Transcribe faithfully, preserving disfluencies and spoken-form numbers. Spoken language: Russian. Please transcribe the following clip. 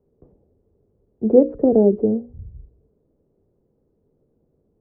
Детское радио.